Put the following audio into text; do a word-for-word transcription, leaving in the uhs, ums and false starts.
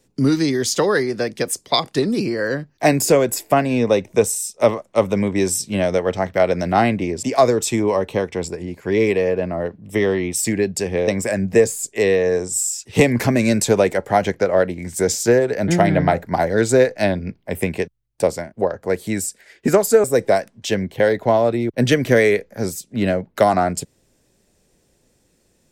movie or story that gets plopped into here. And so it's funny, like, this of, of the movies, you know, that we're talking about in the nineties, the other two are characters that he created and are very suited to his things. And this is him coming into, like, a project that already existed and mm-hmm. trying to Mike Myers it. And I think it doesn't work. Like, he's he's also like that Jim Carrey quality. And Jim Carrey has, you know, gone on to